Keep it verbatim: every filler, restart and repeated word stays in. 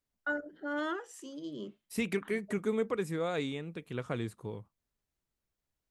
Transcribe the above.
Ajá, sí. Sí, creo que, creo que me pareció ahí en Tequila, Jalisco.